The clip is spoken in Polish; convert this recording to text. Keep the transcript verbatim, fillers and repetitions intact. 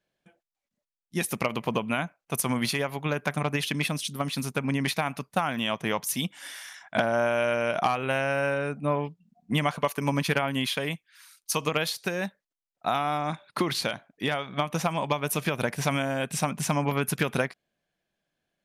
jest to prawdopodobne, to co mówicie. Ja w ogóle tak naprawdę jeszcze miesiąc czy dwa miesiące temu nie myślałem totalnie o tej opcji, ale no nie ma chyba w tym momencie realniejszej. Co do reszty, a kurczę, ja mam te same obawy co Piotrek, te same, te same, te same obawy co Piotrek.